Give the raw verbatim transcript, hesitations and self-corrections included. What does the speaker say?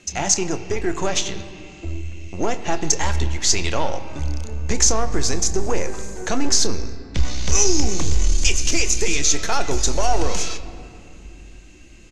Asking a bigger question. What happens after you've seen it all? Pixar presents The Web, coming soon. Ooh! It's Kids Day in Chicago tomorrow.